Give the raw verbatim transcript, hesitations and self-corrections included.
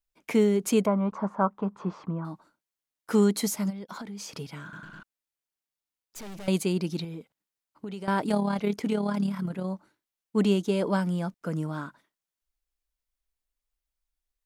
그 제단을 쳐서 깨치시며 그 주상을 헐으시리라. 저희가 이제 이르기를 우리가 여호와를 두려워하니 하므로 우리에게 왕이 없거니와